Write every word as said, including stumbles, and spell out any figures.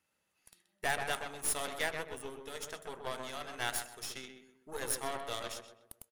در دهمین سالگرد بزرگداشت قربانیان نسل‌کشی، او اظهار داشت